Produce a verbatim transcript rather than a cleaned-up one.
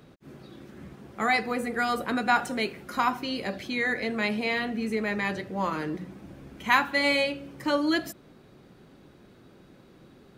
All right, boys and girls, I'm about to make coffee appear in my hand using my magic wand. Cafe Calypso.